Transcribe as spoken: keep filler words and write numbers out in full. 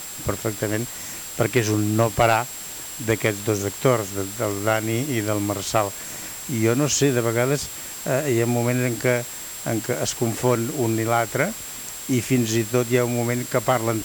perfectament, perquè és un no parar d'aquests dos actors, del Dani i del Marçal. I jo no sé, de vegades hi ha moments en què es confon un i l'altre i fins i tot hi ha un moment que parlen